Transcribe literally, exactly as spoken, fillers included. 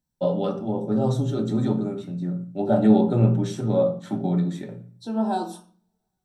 呃，我我回到宿舍久久不能平静，我感觉我根本不适合出国留学。是不是还有